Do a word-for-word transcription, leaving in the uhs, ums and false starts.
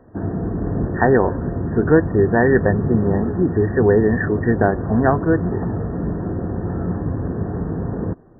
还有，此歌曲在日本近年一直是为人熟知的童谣歌曲。